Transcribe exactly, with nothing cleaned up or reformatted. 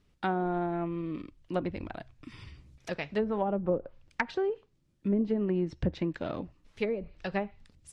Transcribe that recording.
Um, let me think about it. Okay. There's a lot of both. Actually, Min Jin Lee's Pachinko. Period. Okay.